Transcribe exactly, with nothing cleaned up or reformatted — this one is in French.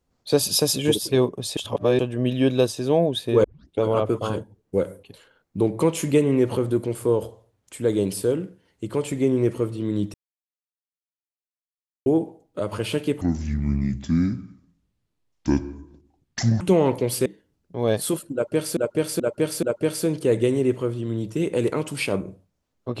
Ça, c'est ça, c'est juste, c'est au- c'est- je travaille du milieu de la saison ou c'est Ouais, avant à la peu près. fin? Ouais. Ok. Donc, quand tu gagnes une épreuve de confort, tu la gagnes seule. Et quand tu gagnes une épreuve d'immunité, après chaque épreuve, Preuve d'immunité, t'as tout le temps un conseil. Ouais. Sauf que la personne, la personne, la personne, la personne qui a gagné l'épreuve d'immunité, elle est intouchable. Ok.